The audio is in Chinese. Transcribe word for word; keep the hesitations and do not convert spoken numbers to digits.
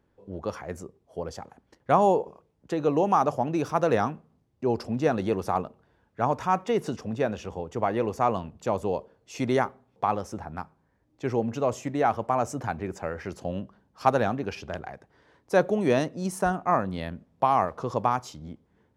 五个孩子活了下来。然后这个罗马的皇帝哈德良又重建了耶路撒冷，然后他这次重建的时候就把耶路撒冷叫做叙利亚巴勒斯坦纳，就是我们知道叙利亚和巴勒斯坦这个词儿是从哈德良这个时代来的。在公元一三二年巴尔科赫巴起义，